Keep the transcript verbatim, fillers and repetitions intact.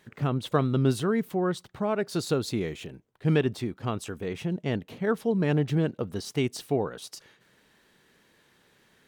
It comes from the Missouri Forest Products Association, committed to conservation and careful management of the state's forests.